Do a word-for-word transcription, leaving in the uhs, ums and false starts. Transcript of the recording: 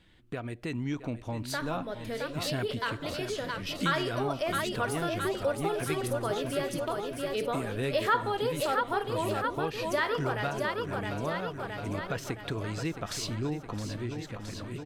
permettait de mieux comprendre cela et ça impliquait quoi? Évidemment, avec des approches globales de la mémoire et non pas sectorisées par silos comme on avait jusqu'à présent.